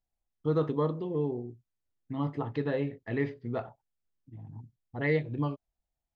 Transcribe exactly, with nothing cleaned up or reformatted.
خططي برضو ان انا اطلع كده ايه الف بقى، يعني اريح دماغي.